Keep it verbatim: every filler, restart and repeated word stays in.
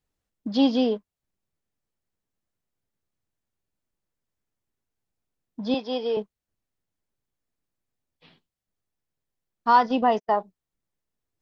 जी जी। जी जी जी। हाँ जी भाई साहब।